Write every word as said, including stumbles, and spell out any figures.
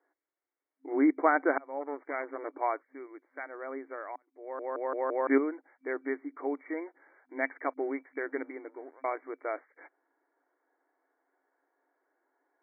We plan to have all those guys on the pod soon. Santorellis are on board or, or, or, or soon. They're busy coaching. Next couple weeks, they're going to be in the garage with us.